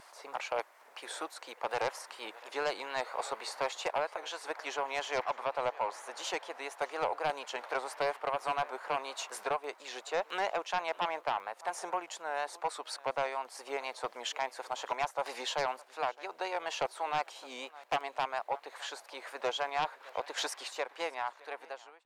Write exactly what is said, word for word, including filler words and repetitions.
marszałek Piłsudski, Paderewski, wiele innych osobistości, ale także zwykli żołnierze i obywatele polscy. Dzisiaj, kiedy jest tak wiele ograniczeń, które zostały wprowadzone, by chronić zdrowie i życie, my, Ełczanie, pamiętamy. W ten symboliczny sposób, składając wieniec od mieszkańców naszego miasta, wywieszając flagi, oddajemy szacunek i pamiętamy o tych wszystkich wydarzeniach, o tych wszystkich cierpieniach, które wydarzyły się.